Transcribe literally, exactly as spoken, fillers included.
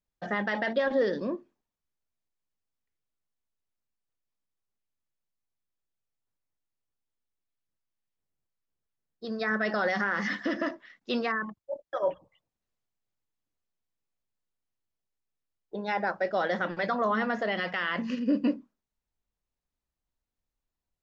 แฟนไปแป๊บเดียวถึงกินยาไปก่อนเลยค่ะกินยาปุ๊บจบกินยาดับไปก่อนเลยค่ะไม่ต้องรอให้มาแสดงอาการ